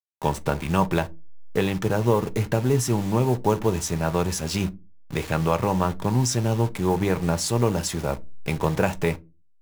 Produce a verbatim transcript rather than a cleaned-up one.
Constantinopla, el emperador establece un nuevo cuerpo de senadores allí, dejando a Roma con un senado que gobierna solo la ciudad. En contraste,